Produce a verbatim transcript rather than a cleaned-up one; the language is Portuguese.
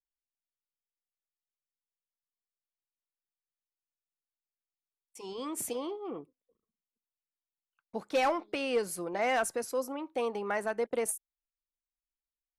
Sim, sim. Porque é um peso, né? As pessoas não entendem, mas a depressão.